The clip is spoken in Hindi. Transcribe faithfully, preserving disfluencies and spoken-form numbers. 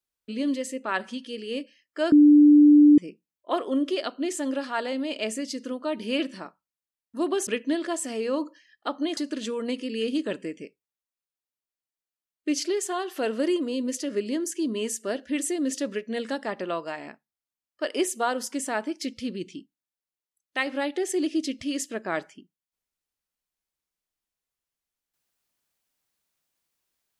विलियम जैसे पारखी के लिए कर्क थे और उनके अपने संग्रहालय में ऐसे चित्रों का ढेर था। वो बस ब्रिटनेल का सहयोग अपने चित्र जोड़ने के लिए ही करते थे। पिछले साल फरवरी में मिस्टर विलियम्स की मेज पर फिर से मिस्टर ब्रिटनेल का कैटलॉग आया, पर इस बार उसके साथ एक चिट्ठी भी थी। टाइपराइटर से लिखी चिट्ठी इस प्रकार थी।